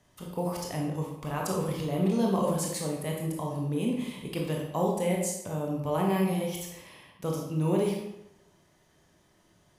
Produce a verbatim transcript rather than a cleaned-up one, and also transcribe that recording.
verkocht en over praten over glijmiddelen, maar over seksualiteit in het algemeen. Ik heb er altijd um, belang aan gehecht dat het nodig